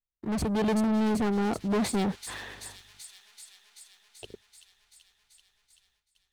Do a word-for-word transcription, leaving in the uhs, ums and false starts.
masih dilindungi sama bosnya.